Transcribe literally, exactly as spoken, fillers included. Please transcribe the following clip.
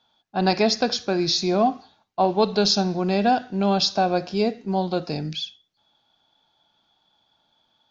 En aquesta expedició, el bot de Sangonera no estava quiet molt de temps.